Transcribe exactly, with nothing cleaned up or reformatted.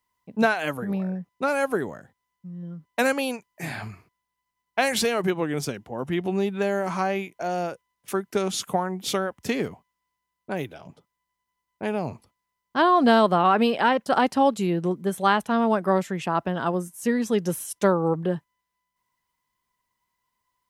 Not everywhere. I mean, Not everywhere. Yeah. And I mean, I understand what people are going to say. Poor people need their high uh, fructose corn syrup too. No, you don't. I don't. I don't know, though. I mean, I, t- I told you this last time I went grocery shopping, I was seriously disturbed